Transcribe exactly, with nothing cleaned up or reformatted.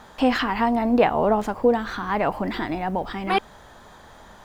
โอเคค่ะถ้างั้นเดี๋ยวรอสักครู่นะคะเดี๋ยวค้นหาในระบบให้นะ